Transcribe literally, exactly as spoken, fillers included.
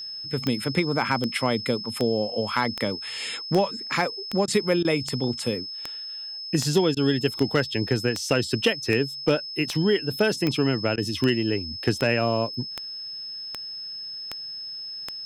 With me, for people that haven't tried goat before or had goat, what how what's it relatable to? This is always a really difficult question because it's so subjective, but it's re- the first thing to remember about it is it's really lean because they are